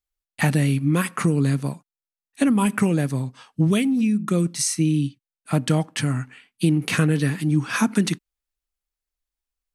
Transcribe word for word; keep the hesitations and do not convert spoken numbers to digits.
at a macro level. At a micro level, when you go to see a doctor in Canada and you happen to